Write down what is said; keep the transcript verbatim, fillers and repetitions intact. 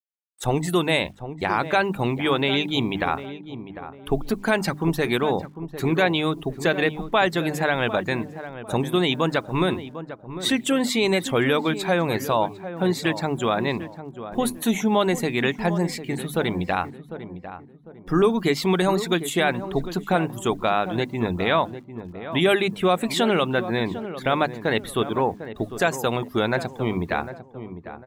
정지돈의 야간 경비원의 일기입니다. 독특한 작품 세계로 등단 이후 독자들의 폭발적인 사랑을 받은 정지돈의 이번 작품은 실존 시인의 전력을 차용해서 현실을 창조하는 포스트 휴먼의 세계를 탄생시킨 소설입니다. 블로그 게시물의 형식을 취한 독특한 구조가 눈에 띄는데요. 리얼리티와 픽션을 넘나드는 드라마틱한 에피소드로 독자성을 구현한 작품입니다.